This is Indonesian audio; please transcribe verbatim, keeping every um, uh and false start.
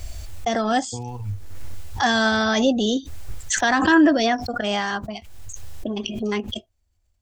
Terus oh. uh, jadi sekarang kan udah banyak tuh kayak apa ya, penyakit-penyakit